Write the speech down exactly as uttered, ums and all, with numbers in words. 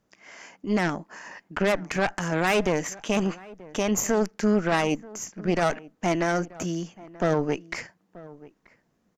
Now, Grab dri- uh, riders can cancel two rides without penalty per week.